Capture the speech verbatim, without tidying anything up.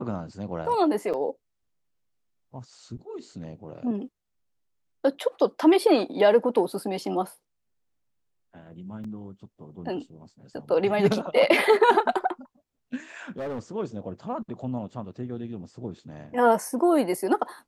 なんですね、これ。そうなんですよ。あ、すごいですね、これ。うん。ちょっと試しにやることをお勧めします。えー、リマインドをちょっとどうにかしてますね。うん、ちょっとリマインド切って。いやでもすごいですね。これタダでこんなのちゃんと提供できるのもすごいですね。いやすごいですよ。なんか